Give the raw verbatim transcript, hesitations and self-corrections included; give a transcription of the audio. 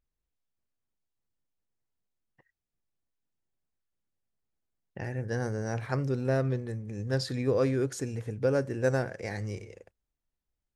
عارف ده، انا ده انا الحمد لله من الناس اليو اي يو اكس اللي في البلد، اللي انا يعني